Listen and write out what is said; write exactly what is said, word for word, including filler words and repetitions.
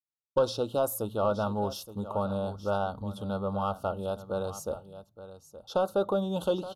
با شکسته که آدم رشد میکنه و میتونه به موفقیت برسه. شاید فکر کنید این خیلی